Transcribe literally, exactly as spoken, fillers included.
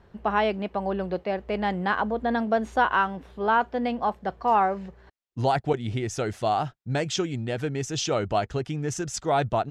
Pahayag ni Pangulong Duterte na naabot na ng bansa ang flattening of the curve. Like what you hear so far? Make sure you never miss a show by clicking the subscribe button.